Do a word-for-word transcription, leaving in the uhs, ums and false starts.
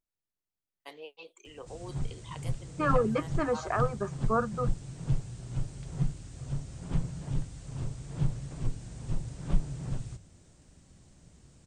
الحلقات، العود، الحاجات اللي هي هو اللبس فعلا مش عربي. قوي بس برضو.